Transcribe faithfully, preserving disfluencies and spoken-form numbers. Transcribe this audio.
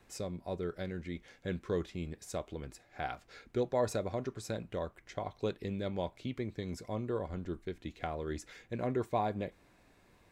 some other energy and protein supplements have. Built Bars have one hundred percent dark chocolate in them while keeping things under one hundred fifty calories and under five net